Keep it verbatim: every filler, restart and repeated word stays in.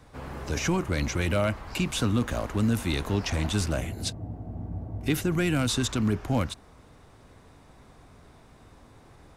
The short-range radar keeps a lookout when the vehicle changes lanes. If the radar system reports